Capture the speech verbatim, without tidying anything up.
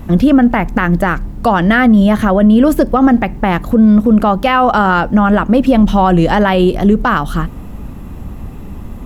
อย่างที่มันแตกต่างจากก่อนหน้านี้ค่ะวันนี้รู้สึกว่ามันแปลกๆคุณคุณกอแก้วเอ่อนอนหลับไม่เพียงพอหรืออะไรหรือเปล่าคะ